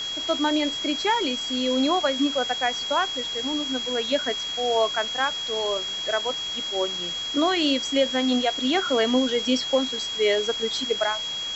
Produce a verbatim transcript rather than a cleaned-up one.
В тот момент встречались, и у него возникла такая ситуация, что ему нужно было ехать по контракту работать в Японии. Ну и вслед за ним я приехала, и мы уже здесь в консульстве заключили брак.